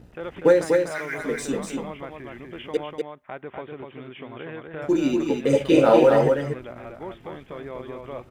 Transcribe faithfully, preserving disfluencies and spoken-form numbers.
Es que ahora